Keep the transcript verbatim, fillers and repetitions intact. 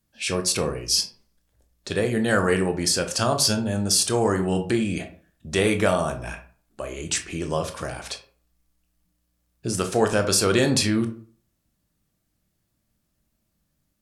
Short stories. Today your narrator will be Seth Thompson, and the story will be Dagon by H P Lovecraft. This is the fourth episode into